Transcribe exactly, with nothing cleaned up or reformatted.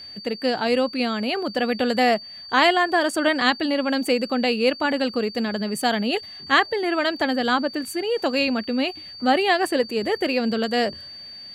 இதற்கு ஐரோப்பிய ஆணையம் உத்தரவிட்டுள்ளது. அயர்லாந்து அரசுடன் ஆப்பிள் நிறுவனம் செய்து கொண்ட ஏற்பாடுகள் குறித்து நடந்த விசாரணையில் ஆப்பிள் நிறுவனம் தனது லாபத்தில் சிறிய தொகையை மட்டுமே வரியாக செலுத்தியது தெரியவந்துள்ளது.